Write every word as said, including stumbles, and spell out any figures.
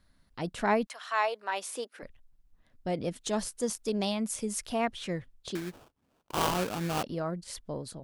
I tried to hide my secret, but if justice demands his capture, Chief, I am at your disposal.